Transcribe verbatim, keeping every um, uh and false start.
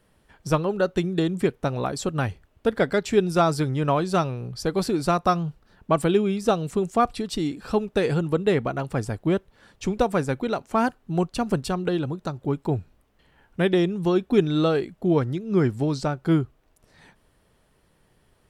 rằng ông đã tính đến việc tăng lãi suất này. Tất cả các chuyên gia dường như nói rằng sẽ có sự gia tăng. Bạn phải lưu ý rằng phương pháp chữa trị không tệ hơn vấn đề bạn đang phải giải quyết. Chúng ta phải giải quyết lạm phát, một trăm phần trăm đây là mức tăng cuối cùng. Nói đến với quyền lợi của những người vô gia cư.